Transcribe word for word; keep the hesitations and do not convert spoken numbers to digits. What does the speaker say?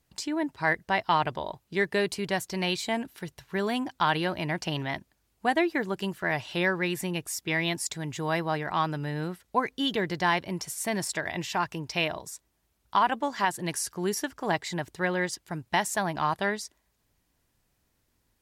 to in part by Audible, your go-to destination for thrilling audio entertainment. Whether you're looking for a hair-raising experience to enjoy while you're on the move or eager to dive into sinister and shocking tales, Audible has an exclusive collection of thrillers from best-selling authors